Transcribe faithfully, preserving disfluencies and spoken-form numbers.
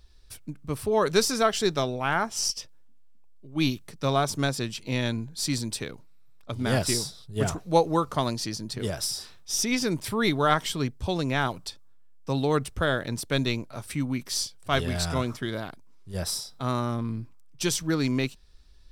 before, this is actually the last week, the last message in season two of Matthew, yes. yeah. which what we're calling season two. Yes. Season three, we're actually pulling out the Lord's Prayer and spending a few weeks, five yeah. weeks going through that. Yes. Um, just really make